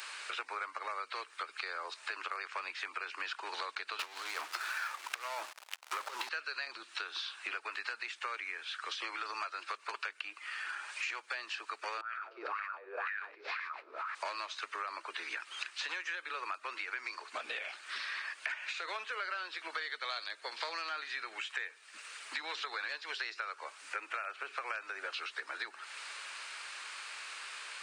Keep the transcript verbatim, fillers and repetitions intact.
No se podrem parlar de tot perquè el temps radiofònic sempre és més curt del que tots voldríem, però la quantitat d'anècdotes i la quantitat d'històries que el senyor Viladomat ens pot portar aquí, jo penso que poden al nostre programa quotidià. Senyor Josep Viladomat, bon dia, benvingut. Bon dia. Segons la Gran Enciclopèdia Catalana, quan fa una anàlisi de vostè, diu el següent, aviam si vostè hi està d'acord. D'entrada, després parlarem de diversos temes. Diu: